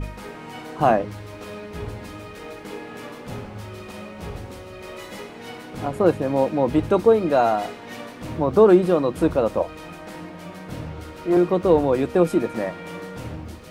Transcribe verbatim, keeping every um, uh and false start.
はい。あ、そうですね。もう、もうビットコインが、もうドル以上の通貨だということをもう言ってほしいですね。